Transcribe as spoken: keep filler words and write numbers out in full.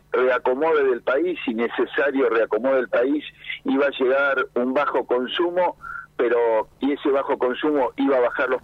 reacomode del país y necesario reacomode del país, iba a llegar un bajo consumo, pero y ese bajo consumo iba a bajar los